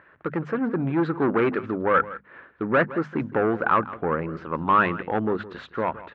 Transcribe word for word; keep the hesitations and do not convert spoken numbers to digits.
But consider the musical weight of the work, the recklessly bold outpourings of a mind almost distraught.